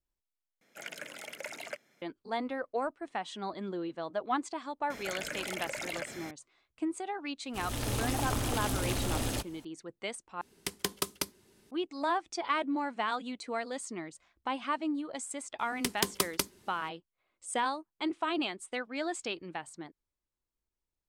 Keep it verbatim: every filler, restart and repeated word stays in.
Lender or professional in Louisville that wants to help our real estate investor listeners, consider reaching out to learn about collaboration opportunities with this podcast. We'd love to add more value to our listeners by having you assist our investors buy, sell, and finance their real estate investment.